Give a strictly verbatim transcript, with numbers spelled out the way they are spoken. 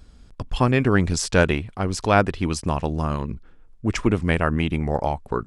Upon entering his study, I was glad that he was not alone, which would have made our meeting more awkward.